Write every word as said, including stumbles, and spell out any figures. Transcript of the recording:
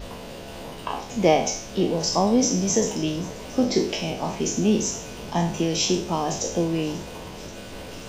that it was always Missus Lee who took care of his needs until she passed away.